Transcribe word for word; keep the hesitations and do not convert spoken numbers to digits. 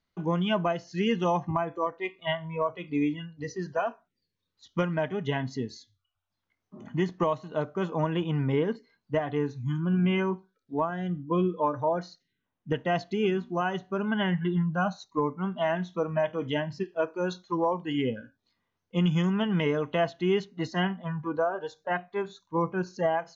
Gonia by series of mitotic and meiotic division. This is the spermatogenesis. This process occurs only in males, that is human male, swine, bull or horse. The testes lies permanently in the scrotum and spermatogenesis occurs throughout the year. In human male, testes descend into the respective scrotal sacs